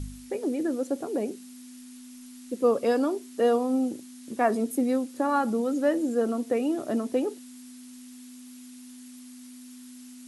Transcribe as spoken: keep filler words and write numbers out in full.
Tenho vida, você também. Tipo, eu não... Eu, cara, a gente se viu, sei lá, duas vezes. Eu não tenho... Eu não tenho